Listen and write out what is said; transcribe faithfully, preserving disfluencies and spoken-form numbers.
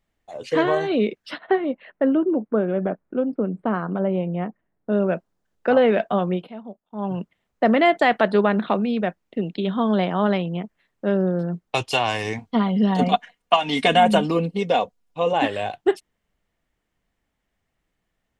ใช่ใช่ปะใช่เป็นรุ่นบุกเบิกเลยแบบรุ่นศูนย์สามอะไรอย่างเงี้ยเออแบบก็เลยแบบเออมีแค่หกห้องแต่ไม่แน่ใจปัจจุบันเขามีแบบถึงกี่ห้องแล้วอะไรอย่างเงี้ยเออเข้าใจใช่ใช่แต่ตอนตอนนี้ก็อืมน่าจะรุ่นที่แบบเท่าไหร่แล้ว